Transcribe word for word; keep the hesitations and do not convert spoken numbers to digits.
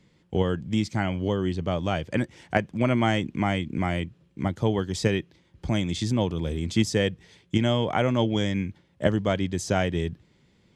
or these kind of worries about life. And I, one of my my my my coworkers said it plainly. She's an older lady, and she said, you know, I don't know when everybody decided